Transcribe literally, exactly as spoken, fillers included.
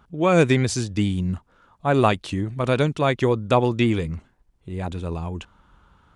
"Worthy Missus Dean, I like you, but I don't like your double-dealing," he added aloud.